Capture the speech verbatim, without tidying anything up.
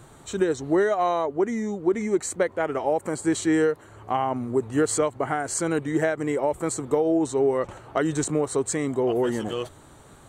Shadish, where uh, what do you what do you expect out of the offense this year? Um, with yourself behind center, do you have any offensive goals, or are you just more so team goal oriented?